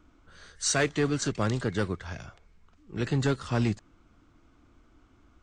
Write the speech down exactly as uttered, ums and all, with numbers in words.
Side table से पानी का जग उठाया, लेकिन जग खाली था।